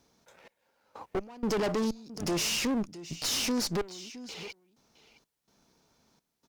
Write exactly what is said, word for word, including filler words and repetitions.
Aux moines de l'abbaye de Shrewsbury,